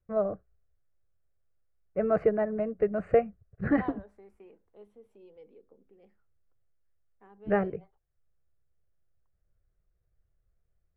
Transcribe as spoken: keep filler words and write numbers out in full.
como emocionalmente, no sé. Claro, sí, sí, ese sí medio complejo. A ver, Dale.